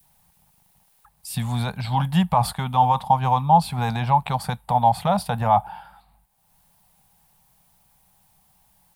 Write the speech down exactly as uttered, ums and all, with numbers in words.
Si vous, je vous le dis parce que dans votre environnement, si vous avez des gens qui ont cette tendance-là, c'est-à-dire à